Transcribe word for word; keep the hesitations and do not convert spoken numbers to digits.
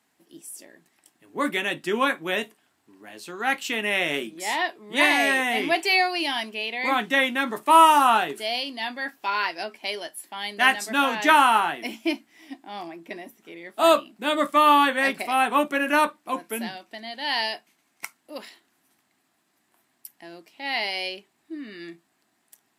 Easter. And we're going to do it with resurrection eggs. Yep, right. Yay! And what day are we on, Gator? We're on day number five. Day number five. Okay, let's find the That's number no five. jive. Oh, my goodness, Gator, you're funny. Oh, number five, egg okay. five. Open it up. Open. Let's open it up. Ooh. Okay. Hmm.